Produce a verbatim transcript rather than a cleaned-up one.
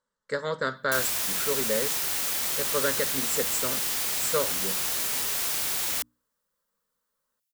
quarante impasse du Florilège, quatre-vingt-quatre mille sept cents Sorgues